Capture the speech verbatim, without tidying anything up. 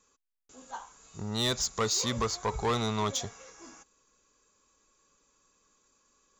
нет спасибо спокойной ночи